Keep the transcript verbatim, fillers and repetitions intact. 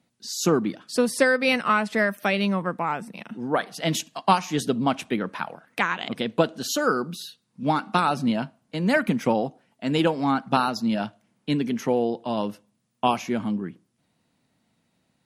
Serbia. So Serbia and Austria are fighting over Bosnia. Right. And Austria is the much bigger power. Got it. Okay. But the Serbs want Bosnia in their control, and they don't want Bosnia in the control of Austria-Hungary.